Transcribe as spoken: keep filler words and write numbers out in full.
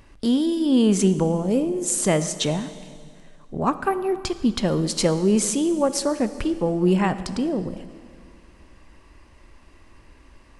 "Easy, boys," says Jack. "Walk on your tippy toes till we see what sort of people we have to deal with."